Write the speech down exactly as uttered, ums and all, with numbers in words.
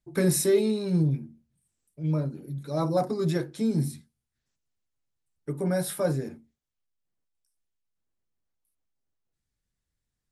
Eu pensei em uma, lá, lá pelo dia quinze eu começo a fazer.